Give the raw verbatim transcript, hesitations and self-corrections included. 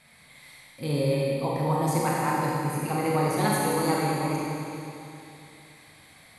Eh, o que vos no sepas tanto específicamente cuáles son, así que voy a ver cuáles